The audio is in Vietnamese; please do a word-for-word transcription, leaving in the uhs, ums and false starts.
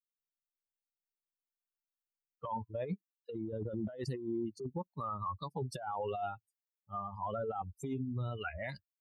Còn đấy thì ờ, gần đây thì Trung Quốc là họ có phong trào là ờ, họ lại làm phim ờ, lẻ,